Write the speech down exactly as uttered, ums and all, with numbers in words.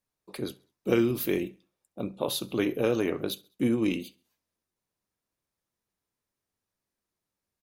as Bovey and possibly earlier as Bowie.